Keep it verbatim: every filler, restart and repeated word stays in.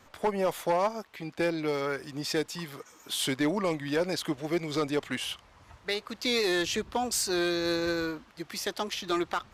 Première fois qu'une telle euh, initiative se déroule en Guyane, est-ce que vous pouvez nous en dire plus ? Ben écoutez, euh, je pense, euh, depuis sept ans que je suis dans le parcours,